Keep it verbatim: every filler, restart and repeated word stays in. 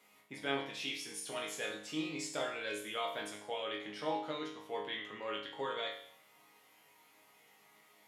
He's been with the Chiefs since twenty seventeen. He started as the offensive quality control coach before being promoted to quarterback.